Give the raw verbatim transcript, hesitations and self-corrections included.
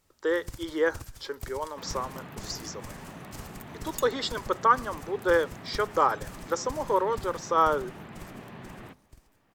те і є чемпіоном саме у сезоні. І тут логічним питанням буде, що далі. Для самого Роджерса